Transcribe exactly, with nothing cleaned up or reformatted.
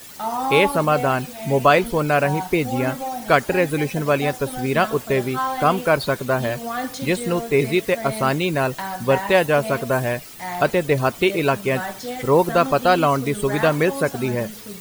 ਇਹ ਸਮਾਧਾਨ ਮੋਬਾਈਲ ਫੋਨਾਂ ਰਾਹੀਂ ਭੇਜੀਆਂ ਘੱਟ ਰੈਜ਼ੋਲਿਊਸ਼ਨ ਵਾਲੀਆਂ ਤਸਵੀਰਾਂ ਉੱਤੇ ਵੀ ਕੰਮ ਕਰ ਸਕਦਾ ਹੈ, ਜਿਸ ਨੂੰ ਤੇਜ਼ੀ ਤੇ ਆਸਾਨੀ ਨਾਲ ਵਰਤਿਆ ਜਾ ਸਕਦਾ ਹੈ ਅਤੇ ਦਿਹਾਤੀ ਇਲਾਕਿਆਂ 'ਚ ਰੋਗ ਦਾ ਪਤਾ ਲਾਉਣ ਦੀ ਸੁਵਿਧਾ ਮਿਲ ਸਕਦੀ ਹੈ।